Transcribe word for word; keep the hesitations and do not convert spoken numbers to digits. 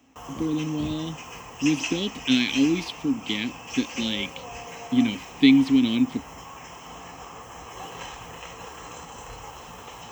Berlin Wall was built, and I always forget that, like, you know, things went on for